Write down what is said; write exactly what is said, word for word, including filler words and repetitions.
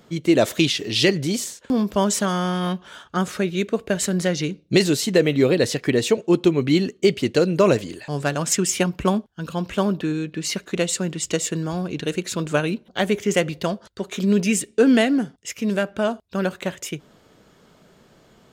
la friche Geldis. On pense à un, un foyer pour personnes âgées. Mais aussi d'améliorer la circulation automobile et piétonne dans la ville. On va lancer aussi un plan, un grand plan de, de circulation et de stationnement et de réfection de voirie avec les habitants pour qu'ils nous disent eux-mêmes ce qui ne va pas dans leur quartier.